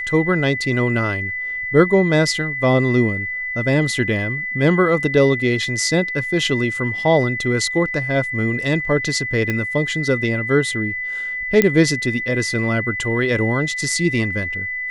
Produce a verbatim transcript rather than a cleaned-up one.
October nineteen oh nine, Burgomaster van Leeuwen of Amsterdam, member of the delegation sent officially from Holland to escort the Half Moon and participate in the functions of the anniversary, paid a visit to the Edison laboratory at Orange to see the inventor.